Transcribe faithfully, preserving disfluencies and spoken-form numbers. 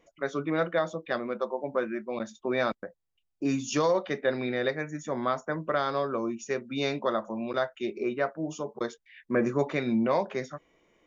resulta y viene el caso que a mí me tocó competir con ese estudiante. Y yo que terminé el ejercicio más temprano, lo hice bien con la fórmula que ella puso, pues me dijo que no, que esa